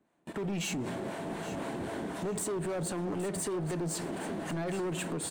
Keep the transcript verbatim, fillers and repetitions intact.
to reach you. Let's say if you are some, let's say if there is an idle worshipper